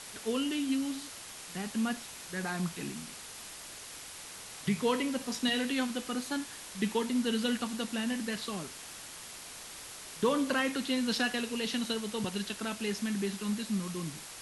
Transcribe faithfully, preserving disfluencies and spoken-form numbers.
Only use that much that I am telling you. Decoding the personality of the person, decoding the result of the planet, that's all. Don't try to change Dasha calculations or Bhadra Chakra placement based on this. No, don't do.